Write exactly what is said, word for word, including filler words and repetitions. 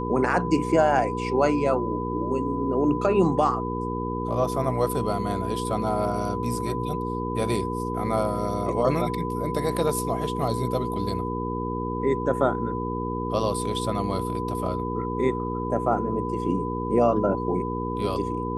ونعدل فيها شوية و... ون... ونقيم بعض. خلاص انا موافق بامانه، قشطه، انا بيس جدا. يا ريت. انا وانا اتفق. لك انت انت كده كده لسه وحشني وعايزين نتقابل كلنا. اتفقنا. خلاص قشطه انا موافق، اتفقنا. اتفقنا، متفقين. يلا يا اخويا. يلا. متفقين.